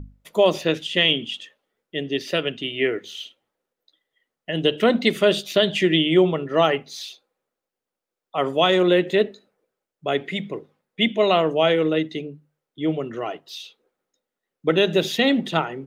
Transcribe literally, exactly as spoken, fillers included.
of course, has changed in these seventy years. And the twenty-first century human rights are violated by people. People are violating human rights. But at the same time,